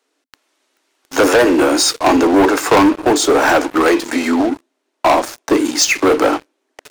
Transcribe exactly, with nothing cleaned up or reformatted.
The vendors on the waterfront also have a great view of the East River.